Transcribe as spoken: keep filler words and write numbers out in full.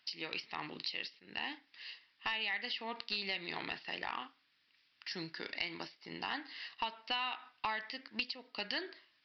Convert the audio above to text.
İstanbul içerisinde. Her yerde şort giyilemiyor mesela. Çünkü en basitinden. Hatta artık birçok kadın